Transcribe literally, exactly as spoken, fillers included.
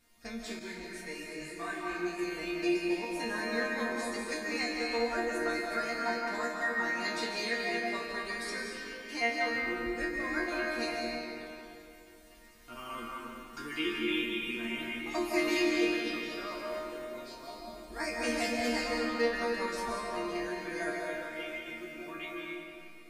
Welcome to Brilliant Spaces. My name is Elaine Bolts, and I'm your host. And with me at the board is my friend, my partner, my engineer, and co-producer, Ken. Good morning, Ken. Uh, good evening, Elaine. Oh, good evening. Right, we had, we had a little bit of a postponement here.